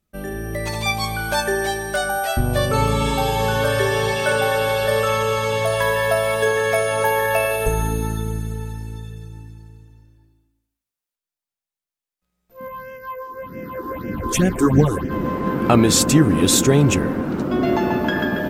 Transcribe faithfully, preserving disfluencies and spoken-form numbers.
Chapter one. A Mysterious Stranger.